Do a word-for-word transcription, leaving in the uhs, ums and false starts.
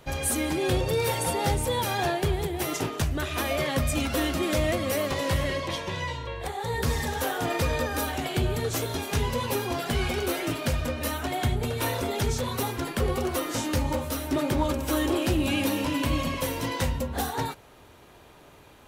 سنين إحساس عايش مع حياتي بديك. أنا روحي أشوف دموعي بعيني أعيش أبكي وأشوف موضني.